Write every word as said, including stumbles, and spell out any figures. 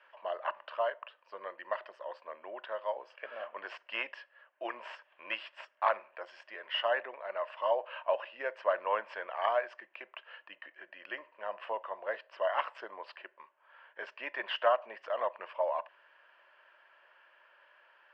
mal abtreibt, sondern die macht das aus einer Not heraus. Genau. Und es geht uns nichts an. Das ist die Entscheidung einer Frau. Auch hier zweihundertneunzehn a ist gekippt. Die, die Linken haben vollkommen recht. zweihundertachtzehn muss kippen. Es geht den Staat nichts an, ob eine Frau ab.